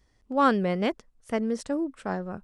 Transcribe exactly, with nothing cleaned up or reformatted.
One minute, said Mister Hoopdriver.